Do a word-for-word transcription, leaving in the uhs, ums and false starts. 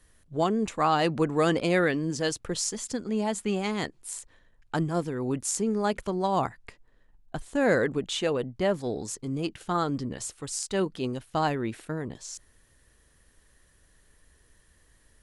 One tribe would run errands as persistently as the ants. Another would sing like the lark. A third would show a devil's innate fondness for stoking a fiery furnace.